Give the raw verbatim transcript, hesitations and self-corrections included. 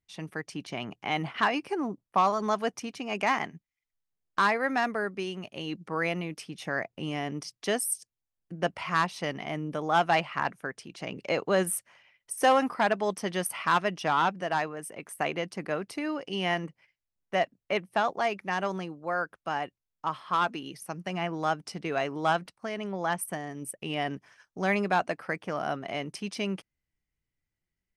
passion for teaching and how you can fall in love with teaching again. I remember being a brand new teacher and just the passion and the love I had for teaching. It was so incredible to just have a job that I was excited to go to and that it felt like not only work, but a hobby, something I loved to do. I loved planning lessons and learning about the curriculum and teaching